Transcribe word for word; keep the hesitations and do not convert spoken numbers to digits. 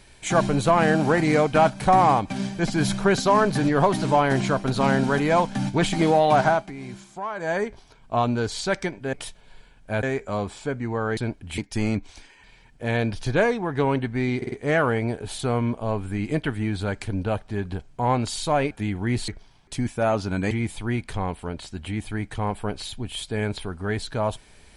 Sharpens Iron Radio dot com. This is Chris Arnzen, your host of Iron Sharpens Iron Radio, wishing you all a happy Friday on the second day of February eighteenth. And today we're going to be airing some of the interviews I conducted on site the recent two thousand eight G three conference, the G three conference, which stands for Grace Gospel